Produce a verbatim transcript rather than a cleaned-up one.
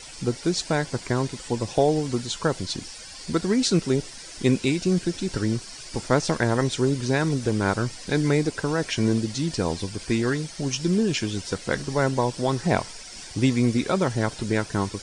that this fact accounted for the whole of the discrepancy. But recently, in eighteen fifty-three, Professor Adams re-examined the matter and made a correction in the details of the theory which diminishes its effect by about one half, leaving the other half to be accounted